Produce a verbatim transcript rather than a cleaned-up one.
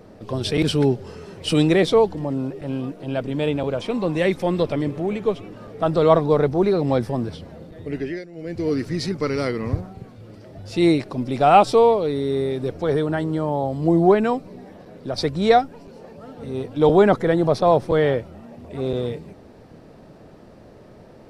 Conseguir su, su ingreso, como en, en, en la primera inauguración, donde hay fondos también públicos, tanto del Banco República como del Fondes. Bueno, que llega en un momento difícil para el agro, ¿no? Sí, complicadazo, eh, después de un año muy bueno, la sequía. Eh, lo bueno es que el año pasado fue... Eh,